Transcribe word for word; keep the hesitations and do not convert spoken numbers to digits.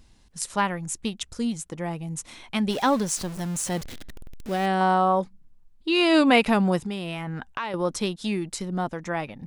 This flattering speech pleased the dragons, and the eldest of them said, "Well, you may come with me, and I will take you to the mother dragon."